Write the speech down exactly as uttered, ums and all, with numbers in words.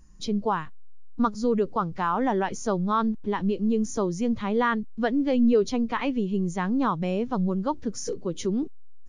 Chân quả. Mặc dù được quảng cáo là loại sầu ngon, lạ miệng nhưng sầu riêng Thái Lan vẫn gây nhiều tranh cãi vì hình dáng nhỏ bé và nguồn gốc thực sự của chúng.